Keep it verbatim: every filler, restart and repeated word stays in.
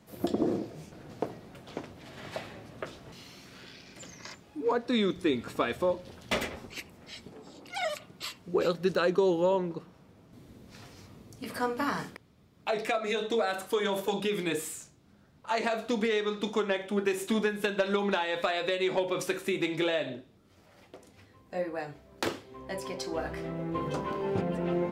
What do you think, Pfeiffer? Where did I go wrong? You've come back. I come here to ask for your forgiveness. I have to be able to connect with the students and alumni if I have any hope of succeeding Glenn. Very well. Let's get to work.